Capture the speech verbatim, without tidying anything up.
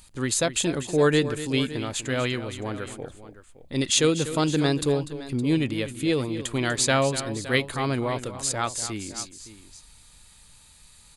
The reception accorded the fleet in Australia was wonderful, and it showed the fundamental community of feeling between ourselves and the great Commonwealth of the South Seas.